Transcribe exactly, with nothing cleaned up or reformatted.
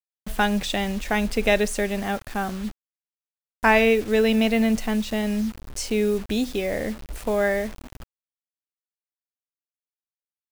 function, trying to get a certain outcome. I really made an intention to be here for